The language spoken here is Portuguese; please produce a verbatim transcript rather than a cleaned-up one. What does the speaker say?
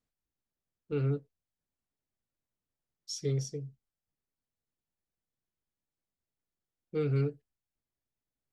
Uhum. Sim, sim. Uhum.